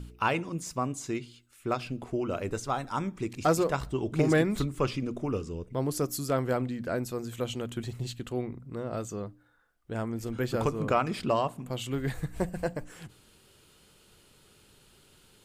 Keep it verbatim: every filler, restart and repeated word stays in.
einundzwanzig Flaschen Cola. Ey, das war ein Anblick. Ich, also, ich dachte, okay, Moment, es gibt fünf verschiedene Cola-Sorten. Man muss dazu sagen, wir haben die einundzwanzig Flaschen natürlich nicht getrunken. Ne? Also, wir haben in so einem Becher. Wir konnten so gar nicht schlafen. Ein paar Schlücke.